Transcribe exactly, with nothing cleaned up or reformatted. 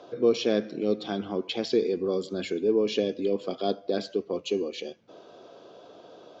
باشد یا تنها کس ابراز نشده باشد یا فقط دست و پاچه باشد.